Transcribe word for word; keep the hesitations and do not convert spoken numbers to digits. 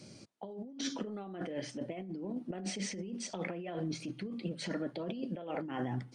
Alguns cronòmetres de pèndol van ser cedits al Reial Institut i Observatori de l'Armada.